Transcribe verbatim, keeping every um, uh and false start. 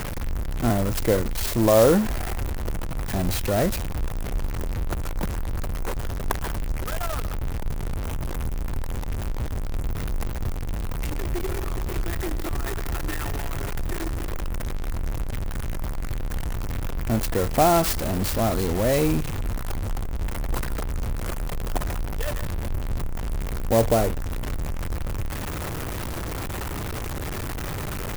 Alright, let's go slow and straight. Let's go fast and slightly away. Well played.